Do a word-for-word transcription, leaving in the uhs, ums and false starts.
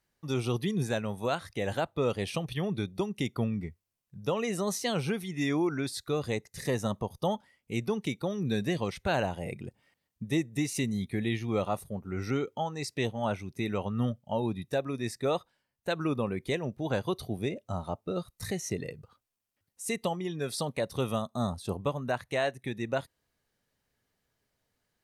D'aujourd'hui, nous allons voir quel rappeur est champion de Donkey Kong. Dans les anciens jeux vidéo, le score est très important et Donkey Kong ne déroge pas à la règle. Des décennies que les joueurs affrontent le jeu en espérant ajouter leur nom en haut du tableau des scores, tableau dans lequel on pourrait retrouver un rappeur très célèbre. C'est en mille neuf cent quatre-vingt-un sur borne d'arcade que débarque